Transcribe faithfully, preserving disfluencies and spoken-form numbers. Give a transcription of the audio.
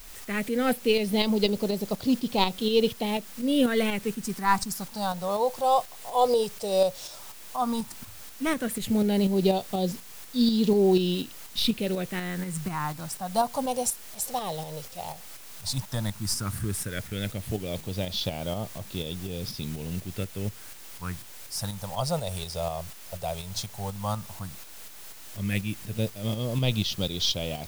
Tehát én azt érzem, hogy amikor ezek a kritikák érik, tehát néha lehet egy kicsit rácsúszott olyan dolgokra, amit, amit lehet azt is mondani, hogy az írói siker oltárán ez beáldozta, de akkor meg ezt, ezt vállalni kell. És itt térnek vissza a főszereplőnek a foglalkozására, aki egy szimbólumkutató, hogy szerintem az a nehéz a, a Da Vinci kódban, hogy a, megi, tehát a, a megismeréssel játszik.